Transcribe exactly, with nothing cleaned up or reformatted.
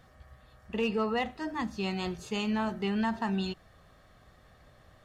Rigoberto nació en el seno de una familia.